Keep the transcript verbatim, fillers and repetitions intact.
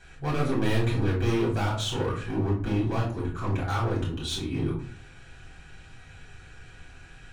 What other man can there be of that sort who would be likely to come to Allington to see you?